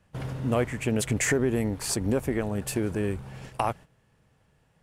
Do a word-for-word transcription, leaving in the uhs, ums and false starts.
Nitrogen is contributing significantly to the